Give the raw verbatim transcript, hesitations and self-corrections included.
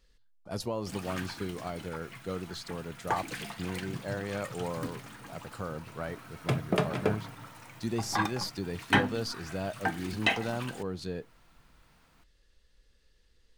as well as the ones who either go to the store to drop at the community area or at the curb, right, with one of your partners. Do they see this? Do they feel this? Is that a reason for them, or is it